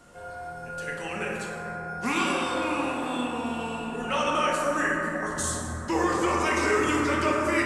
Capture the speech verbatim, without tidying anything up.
Take on it. You're not a match for me, Quartz. There is nothing here you can defeat.